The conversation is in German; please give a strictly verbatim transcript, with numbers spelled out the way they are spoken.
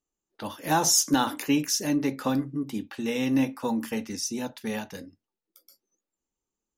Doch erst nach Kriegsende konnten die Pläne konkretisiert werden.